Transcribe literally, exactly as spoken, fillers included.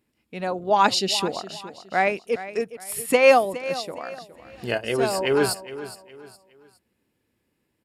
you know, wash ashore, right? It, it sailed ashore. Yeah, it was, it was, it was, it was.